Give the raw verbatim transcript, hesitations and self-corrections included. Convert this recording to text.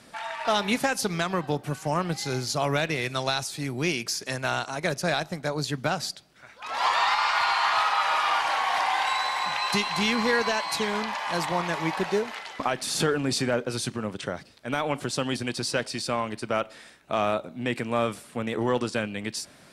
Um, you've had some memorable performances already in the last few weeks, and uh, I gotta tell you, I think that was your best. do, do you hear that tune as one that we could do? I certainly see that as a Supernova track. And that one, for some reason, it's a sexy song. It's about uh, making love when the world is ending. It's